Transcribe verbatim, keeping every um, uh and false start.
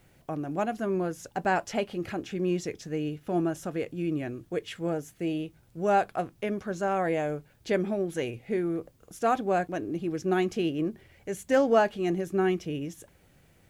on them. One of them was about taking country music to the former Soviet Union, which was the work of impresario Jim Halsey, who started work when he was nineteen, is still working in his nineties.